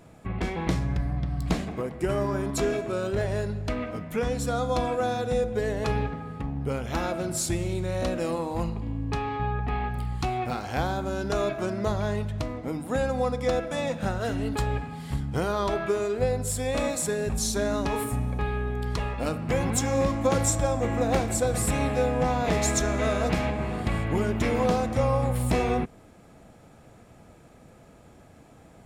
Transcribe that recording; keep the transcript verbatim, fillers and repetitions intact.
We're going to Berlin, a place I've already been, but haven't seen it all. I have an open mind and really want to get behind how Berlin sees itself. I've been to Potsdamer Platz, I've seen the Reichstag. Where do I go from